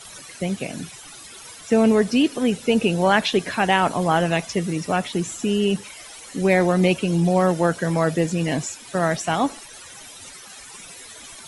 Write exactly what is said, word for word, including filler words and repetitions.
thinking. So when we're deeply thinking, we'll actually cut out a lot of activities. We'll actually see where we're making more work or more busyness for ourselves.